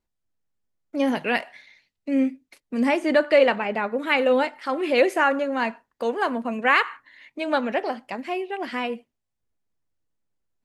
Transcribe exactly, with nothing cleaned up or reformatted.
Nhưng thật ra ừ, mình thấy Sudoku là bài đầu cũng hay luôn ấy, không hiểu sao nhưng mà cũng là một phần rap, nhưng mà mình rất là cảm thấy rất là hay.